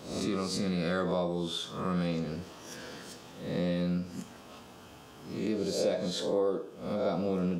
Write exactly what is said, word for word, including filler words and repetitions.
So you don't see any air bubbles remaining. And you give it a second squirt. I got more than a